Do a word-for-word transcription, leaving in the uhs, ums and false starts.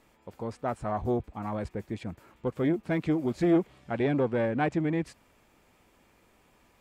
Of course, that's our hope and our expectation. But for you, thank you. We'll see you at the end of uh, ninety minutes.